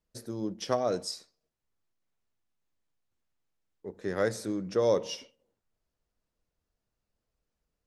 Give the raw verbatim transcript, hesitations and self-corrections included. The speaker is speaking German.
Heißt du Charles? Okay, heißt du George?